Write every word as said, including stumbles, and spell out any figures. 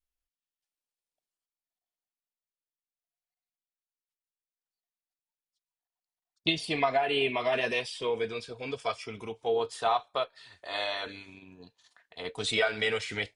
Sì, sì, magari, magari adesso vedo un secondo, faccio il gruppo WhatsApp, ehm, e così almeno ci metto